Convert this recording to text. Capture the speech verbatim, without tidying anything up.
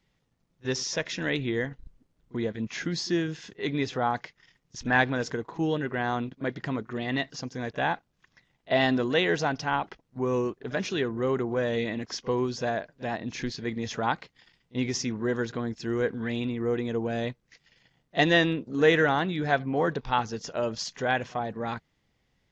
this section right here, where you have intrusive igneous rock, this magma that's going to cool underground, might become a granite, something like that. And the layers on top will eventually erode away and expose that, that intrusive igneous rock. And you can see rivers going through it, rain eroding it away. And then later on, you have more deposits of stratified rock.